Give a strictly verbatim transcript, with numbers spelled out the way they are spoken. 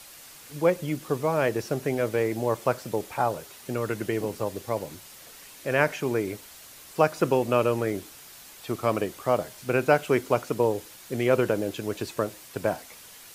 what you provide is something of a more flexible palette in order to be able to solve the problem. And actually, flexible not only to accommodate products, but it's actually flexible in the other dimension, which is front to back.